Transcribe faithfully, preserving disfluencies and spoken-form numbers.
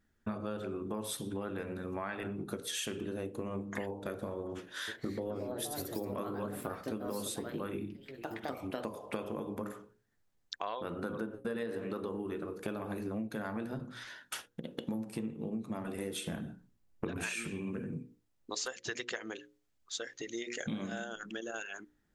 هغير الباور سبلاي لأن المعالج وكارت الشاشة الجديد هيكون القوة بتاعته، الباور اللي بيستهلكوهم أكبر، فهحتاج باور سبلاي الطاقة بتاعته أكبر. اه. ده, ده, ده لازم، ده ضروري. لو بتكلم عن حاجة اللي ممكن أعملها، ممكن وممكن ما أعملهاش يعني. لا، مش نصيحتي ليك اعملها، نصيحتي ليك اعملها اعملها.